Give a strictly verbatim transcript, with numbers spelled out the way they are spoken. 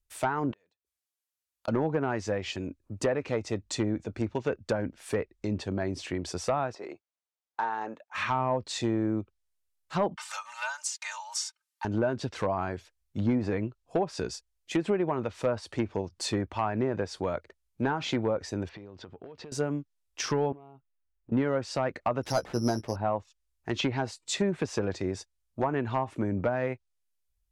founded an organization dedicated to the people that don't fit into mainstream society and how to help them learn skills and learn to thrive using horses. She was really one of the first people to pioneer this work. Now she works in the fields of autism, trauma, neuropsych, other types of mental health, and she has two facilities, one in Half Moon Bay